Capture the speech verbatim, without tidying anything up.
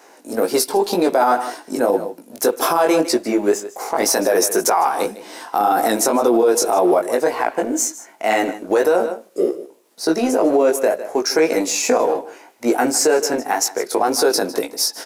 You know, he's talking about, you know, departing to be with Christ, and that is to die. Uh, and some other words are whatever happens and whether or. So these are words that portray and show the uncertain aspects or uncertain things.